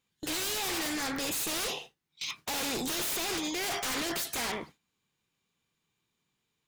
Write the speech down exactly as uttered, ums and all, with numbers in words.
Grièvement blessée, elle décède le à l'hôpital.